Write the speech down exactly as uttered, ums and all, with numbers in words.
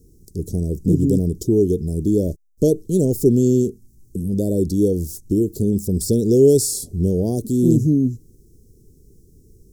they kind of maybe mm-hmm. been on a tour, get an idea. But, you know, for me, you know, that idea of beer came from Saint Louis, Milwaukee. Mm-hmm.